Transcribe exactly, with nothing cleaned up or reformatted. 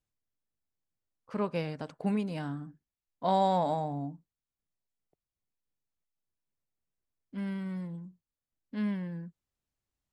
그러게, 나도 고민이야. 어, 어, 음, 음.